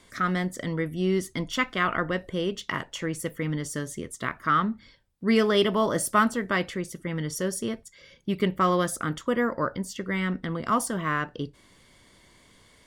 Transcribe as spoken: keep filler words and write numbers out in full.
comments, and reviews, and check out our webpage at teresa freeman associates dot com. Relatable is sponsored by Teresa Freeman Associates. You can follow us on Twitter or Instagram, and we also have a